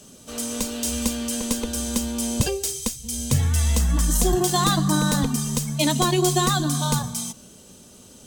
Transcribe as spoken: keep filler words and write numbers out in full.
Like a soul without a mind, in a body without a heart.